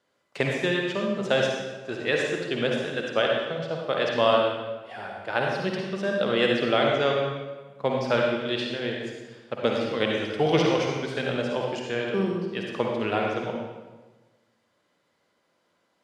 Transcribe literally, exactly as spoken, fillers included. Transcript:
Kennst du ja jetzt schon. Das heißt, das erste Trimester in der zweiten Schwangerschaft war erst mal, ja, gar nicht so richtig präsent, aber jetzt so langsam kommt's halt wirklich, ne, jetzt hat man sich organisatorisch auch schon 'n bisschen anders aufgestellt und Mhm. jetzt kommt so langsam auch